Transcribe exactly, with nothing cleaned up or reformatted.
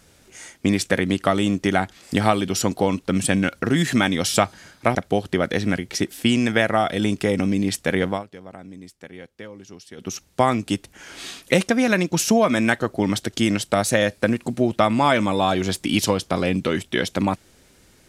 Ministeri Mika Lintilä ja hallitus on koonnut tämmöisen ryhmän, jossa pohtivat esimerkiksi Finnvera, elinkeinoministeriö, valtiovarainministeriö, teollisuussijoituspankit. Ehkä vielä niin kuin Suomen näkökulmasta kiinnostaa se, että nyt kun puhutaan maailmanlaajuisesti isoista lentoyhtiöistä,